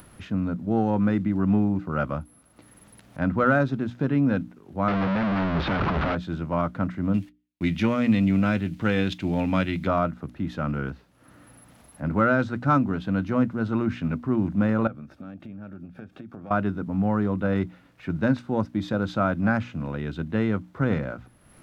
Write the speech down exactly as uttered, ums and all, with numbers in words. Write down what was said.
that war may be removed forever. And whereas it is fitting that, while remembering the sacrifices of our countrymen, we join in united prayers to Almighty God for peace on earth. And whereas the Congress, in a joint resolution approved May eleventh, nineteen fifty, provided that Memorial Day should thenceforth be set aside nationally as a day of prayer